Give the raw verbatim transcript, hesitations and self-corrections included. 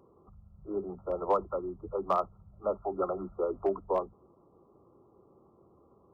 érintve, vagy pedig egymást megfogja, megüsse egy boxban.